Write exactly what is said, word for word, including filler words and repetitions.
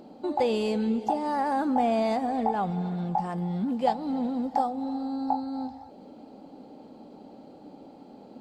tìm cha mẹ lòng thành gắn công.